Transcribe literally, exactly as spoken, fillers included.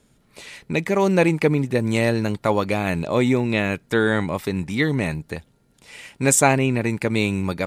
Nagkaroon na rin kami ni Daniel ng tawagan o yung uh, term of endearment. Nasanay na rin kaming mag